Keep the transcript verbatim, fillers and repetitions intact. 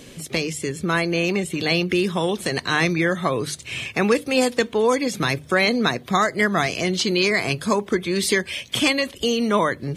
Spaces. My name is Elaine B. Holtz, and I'm your host. And with me at the board is my friend, my partner, my engineer, and co-producer, Kenneth E. Norton.